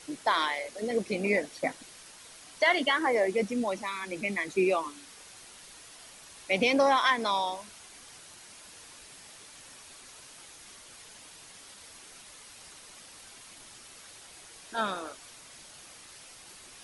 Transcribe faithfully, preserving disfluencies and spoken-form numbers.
很大哎、欸，那个频率很强。家里刚好有一个筋膜枪啊，你可以拿去用啊，每天都要按哦。嗯。